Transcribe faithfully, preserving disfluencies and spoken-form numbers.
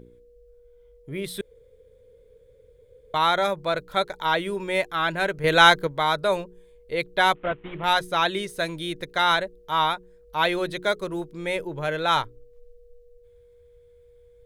विशुद्ध बारह बरखक आयुमे आन्हर भेलाक बादहुँ एकटा प्रतिभाशाली सङ्गीतकार आ आयोजकक रूपमे उभरलाह।